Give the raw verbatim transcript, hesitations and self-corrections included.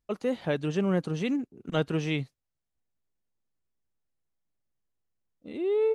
قلت ايه؟ هيدروجين ونيتروجين. نيتروجين. إيه؟